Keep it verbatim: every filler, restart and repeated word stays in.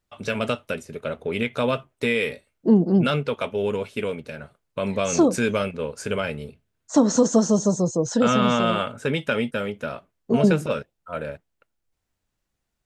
邪魔だったりするから、こう入れ替わって、うんうん。なんとかボールを拾うみたいな。ワンバウンド、そう、ツーバウンドする前に。そうそうそうそうそうそうそう、それそれそれ。ああ、それ見た見た見た。面白うん。そうだね、あれ。